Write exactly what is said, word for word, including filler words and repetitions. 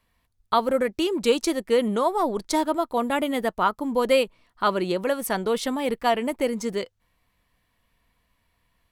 அவரோட டீம் ஜெயிச்சதுக்கு நோவா உற்சாகமா கொண்டாடினத பாக்கும்போதே அவர் எவ்வளவு சந்தோஷமா இருக்காருன்னு தெரிஞ்சுது.